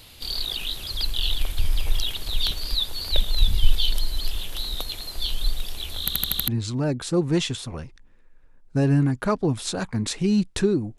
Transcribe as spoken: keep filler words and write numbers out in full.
His leg so viciously that in a couple of seconds he, too,